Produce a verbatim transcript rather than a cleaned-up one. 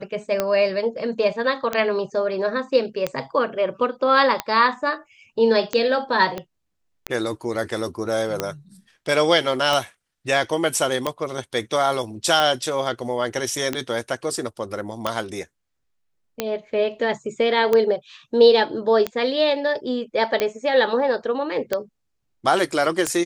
que se vuelven, empiezan a correr, mis sobrinos así, empieza a correr por toda la casa y no hay quien lo pare. Qué locura, qué locura de verdad. Pero bueno, nada, ya conversaremos con respecto a los muchachos, a cómo van creciendo y todas estas cosas y nos pondremos más al día. Perfecto, así será, Wilmer. Mira, voy saliendo y te aparece si hablamos en otro momento. Vale, claro que sí.